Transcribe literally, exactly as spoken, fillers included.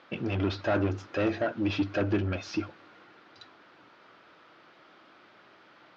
e nello Stadio Azteca di Città del Messico.